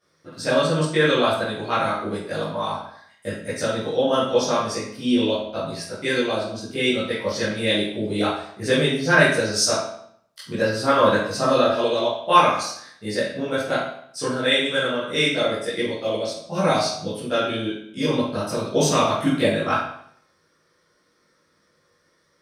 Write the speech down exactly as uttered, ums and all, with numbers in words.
Se on semmoista tietynlaista niin kuin harhakuvitelmaa, että et se on niin kuin oman osaamisen kiillottamista, tietynlaista keinotekoisia mielikuvia. Ja se, mitä sä itse asiassa, mitä sä sanoit, että sanotaan, että halutaan olla paras, niin se mun mielestä sunhan ei nimenomaan ei tarvitse ilmoittaa olevassa paras, mutta sun täytyy ilmoittaa, että sä olet osaava, kykenevä.